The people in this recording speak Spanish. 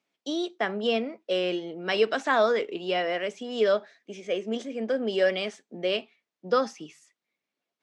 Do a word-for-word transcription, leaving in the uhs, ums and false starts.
Y también el mayo pasado debería haber recibido dieciséis mil seiscientos millones de dosis.